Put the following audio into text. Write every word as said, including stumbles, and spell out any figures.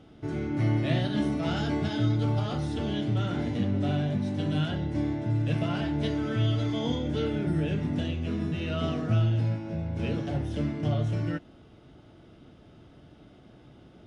And there's five pounds of possum in my headlights tonight. If I can run them over, everything will be alright. We'll have some possum.